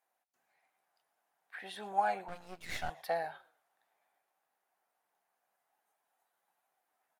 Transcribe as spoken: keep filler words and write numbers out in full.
plus ou moins éloigné du chanteur.